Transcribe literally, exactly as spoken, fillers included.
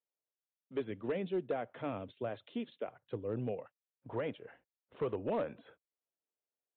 Visit Grainger.com slash keepstock to learn more. Grainger, for the ones